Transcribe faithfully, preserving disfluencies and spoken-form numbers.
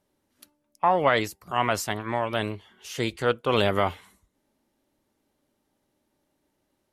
always promising more than she could deliver.